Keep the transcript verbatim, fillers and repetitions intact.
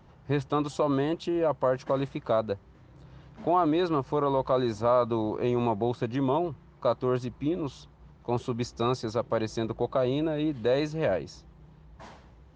restando somente a parte qualificada. Com a mesma foram localizados em uma bolsa de mão quatorze pinos com substâncias aparecendo cocaína e dez reais.